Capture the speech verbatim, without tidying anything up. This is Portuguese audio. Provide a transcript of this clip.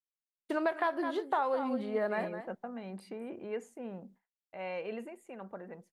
no mercado digital hoje em dia, né? Sim, exatamente. E, e assim, é, eles ensinam, por exemplo,